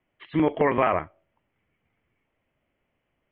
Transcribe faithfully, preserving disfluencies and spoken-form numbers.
Ur tettmuqquleḍ ara.